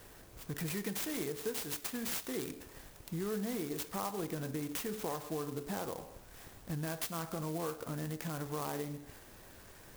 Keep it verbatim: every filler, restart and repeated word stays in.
Because you can see if this is too steep, your knee is probably going to be too far forward of the pedal. And that's not going to work on any kind of riding